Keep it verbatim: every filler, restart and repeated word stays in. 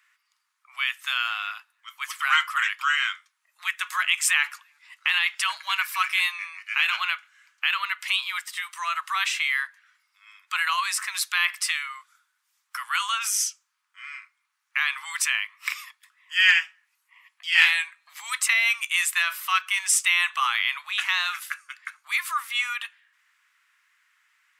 with uh with, with, with Rap Critic brand with the br- exactly. And I don't want to fucking I don't want to I don't want to paint you with too broad a brush here, mm. but it always comes back to Gorillaz mm. and Wu-Tang. Yeah. Yeah. And Wu-Tang is that fucking standby, and we have we've reviewed